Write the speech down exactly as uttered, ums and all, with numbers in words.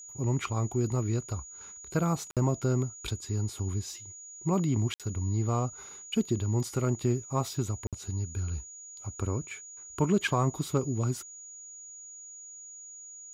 v onom článku jedna věta, která s tématem přeci jen souvisí. Mladý muž se domnívá, že ti demonstranti asi zaplaceni byli. A proč? Podle článku své úvahy